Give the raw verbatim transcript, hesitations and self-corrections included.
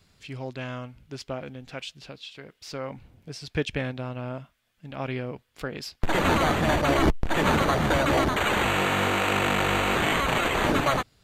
if you hold down this button and touch the touch strip. So this is pitch bend on a an audio phrase.